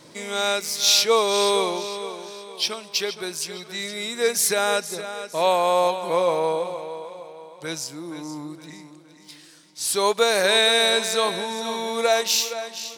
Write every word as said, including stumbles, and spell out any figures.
از شوق چون که به زودی میرسد آقا به زودی صبح ظهورش